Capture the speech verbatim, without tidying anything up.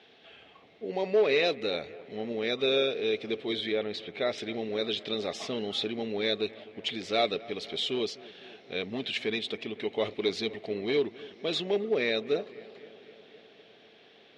Uma moeda, uma moeda é, que depois vieram explicar, seria uma moeda de transação, não seria uma moeda utilizada pelas pessoas, é, muito diferente daquilo que ocorre, por exemplo, com o euro, mas uma moeda